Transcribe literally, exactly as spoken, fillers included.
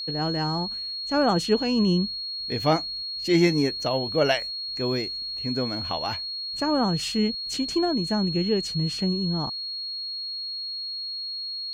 聊聊。嘉伟老师，欢迎您。北方，谢谢你找我过来，各位听众们好啊。嘉伟老师，其实听到你这样的一个热情的声音哦，